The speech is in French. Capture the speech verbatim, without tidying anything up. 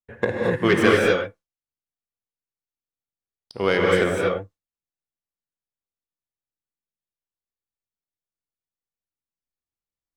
Oui, c'est vrai, c'est vrai. Ouais, ouais, c'est vrai, c'est vrai.